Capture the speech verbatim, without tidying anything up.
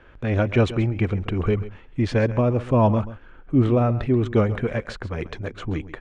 They had just been given to him, he said, by the farmer whose land he was going to excavate next week.